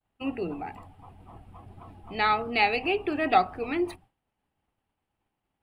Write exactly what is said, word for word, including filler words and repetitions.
New toolbar. Now navigate to the Documents